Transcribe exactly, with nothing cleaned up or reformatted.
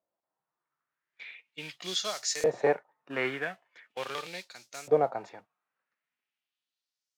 Incluso accede a ser leída por Lorne cantando una canción.